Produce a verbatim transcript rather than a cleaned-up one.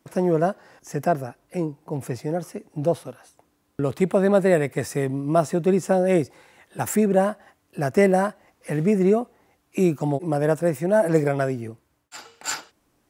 Castañuela se tarda en confeccionarse dos horas. Los tipos de materiales que se, más se utilizan es la fibra, la tela, el vidrio y como madera tradicional el granadillo.